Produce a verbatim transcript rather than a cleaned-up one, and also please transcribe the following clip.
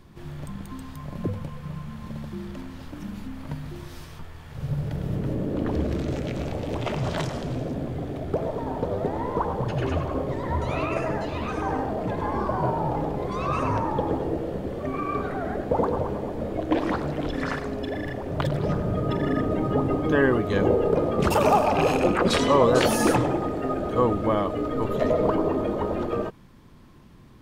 There we go. Oh, that's... Oh, wow. Okay.